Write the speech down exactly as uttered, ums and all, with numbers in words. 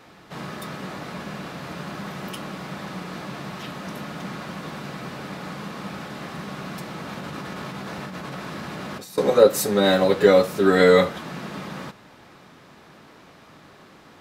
Some of that cement will go through.